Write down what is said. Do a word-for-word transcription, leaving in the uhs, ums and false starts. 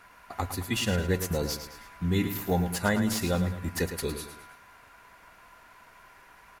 Artificial retinas made from tiny ceramic detectors.